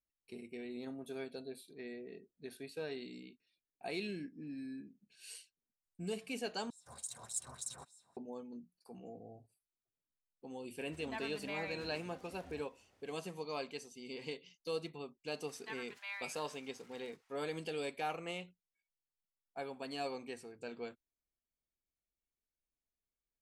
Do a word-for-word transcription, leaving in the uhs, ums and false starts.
que, que venían muchos habitantes eh, de Suiza y ahí l- l- no es que sea tan como, el Mon- como, como diferente de Never Montevideo, been sino vas a tener las married. mismas cosas, pero, pero más enfocado al queso, sí, todo tipo de platos Never eh, been married. basados en queso, ponele, probablemente algo de carne acompañado con queso, tal cual.